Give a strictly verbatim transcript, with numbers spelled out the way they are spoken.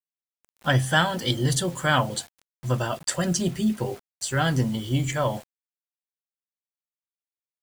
I found a little crowd of about twenty people surrounding the huge hole.